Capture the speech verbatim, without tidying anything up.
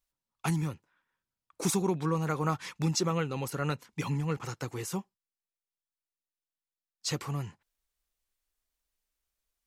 아니면 구석으로 물러나라거나 문지방을 넘어서라는 명령을 받았다고 해서? 체포는